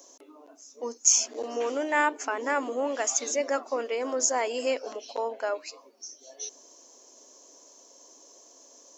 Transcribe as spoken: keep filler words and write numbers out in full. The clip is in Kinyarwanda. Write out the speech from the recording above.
uti umuntu napfa nta muhungu asize, gakondo ye muzayihe umukobwa we.